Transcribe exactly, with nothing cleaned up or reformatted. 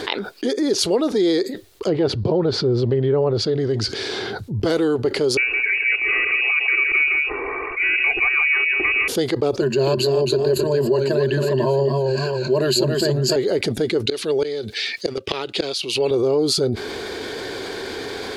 It's one of the, I guess, bonuses. I mean, you don't want to say anything's better because think about their jobs a little bit differently of what can I do from home? What are some what are things some I, I can think of differently? And, and the podcast was one of those. And